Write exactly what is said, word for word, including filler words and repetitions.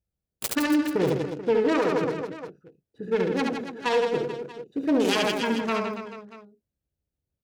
汤水是热水，就是用开水，就是你要参汤。